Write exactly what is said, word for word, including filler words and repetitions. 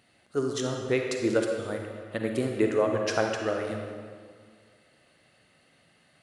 Little John begged to be left behind, and again did Robin try to rally him.